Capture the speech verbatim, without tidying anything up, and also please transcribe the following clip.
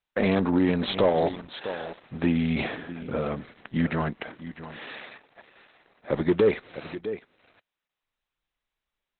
and reinstall the uh, U-joint. Have a good day. Have a good day.